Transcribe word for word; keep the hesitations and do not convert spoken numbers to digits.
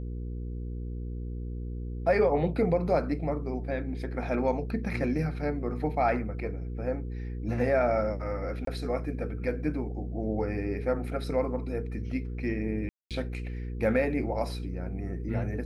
ايوه، وممكن برضو اديك برضو فاهم فكره حلوه، ممكن تخليها فاهم برفوف عايمه كده فاهم، اللي هي في نفس الوقت انت بتجدد و- و- وفاهم، وفي نفس الوقت برضو هي بتديك شكل جمالي وعصري يعني. يعني